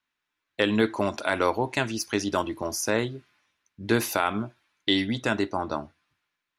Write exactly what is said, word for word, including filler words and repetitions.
Elle ne compte alors aucun vice-président du conseil, deux femmes et huit indépendants.